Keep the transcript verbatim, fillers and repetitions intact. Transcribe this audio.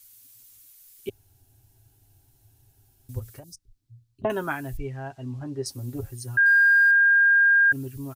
بودكاست. كان معنا فيها المهندس ممدوح الزهر، المجموعة